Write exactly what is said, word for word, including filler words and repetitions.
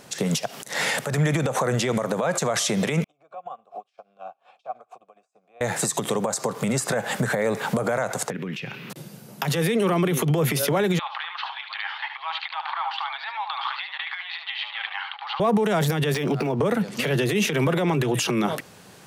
işleyince. Подемледу да фарынже мардыва Чевашчендрин команда отшанна. Жамрык футболистен физкультура ба спорт министра Михаил Багаратов тельбульча. Ажазин урамры футбол фестивале Вабуре ажна жазень утма бір, хера жазень шерен бір команды отшанна.